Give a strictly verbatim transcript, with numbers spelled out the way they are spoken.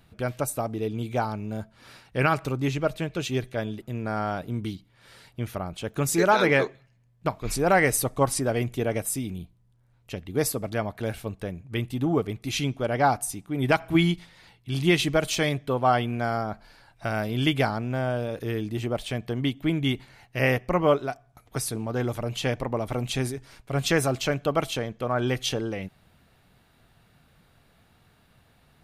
pianta stabile il Nigan e un altro dieci per cento circa in, in, in B in Francia. E considerate che, che no, considerate che soccorsi da venti ragazzini, cioè di questo parliamo a Clairefontaine, ventidue venticinque ragazzi, quindi da qui il dieci per cento va in, uh, in Ligue uno e il dieci per cento in B, quindi è proprio la, questo è il modello francese, proprio la francese, francese al cento per cento, no? È l'eccellenza.